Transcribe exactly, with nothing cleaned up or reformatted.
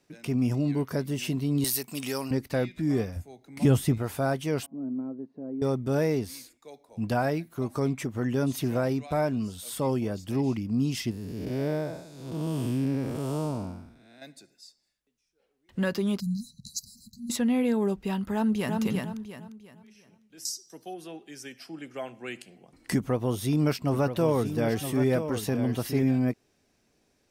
Kemi humbur katëqind e njëzet milion hektar pyje. Kjo sipërfaqe është më e madhe se ajo e B E-s. Ndaj, kërkojmë që për lëndë si vaj i palmës, soja, druri, mishi. Në të njëjtën Komisioneri Evropian për Ambientin. Ky propozim është novator dhe arsyeja përse mund të themi me